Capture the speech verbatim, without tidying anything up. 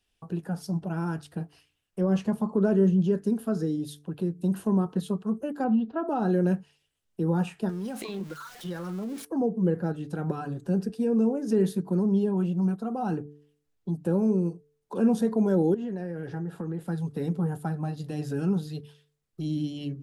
aplicação prática. Eu acho que a faculdade hoje em dia tem que fazer isso, porque tem que formar a pessoa para o mercado de trabalho, né? Eu acho que a minha Sim. faculdade, ela não me formou para o mercado de trabalho, tanto que eu não exerço economia hoje no meu trabalho. Então, eu não sei como é hoje, né? Eu já me formei faz um tempo, já faz mais de dez anos, e, e